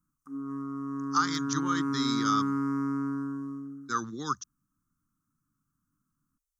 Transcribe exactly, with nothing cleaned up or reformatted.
I enjoyed the um, their war.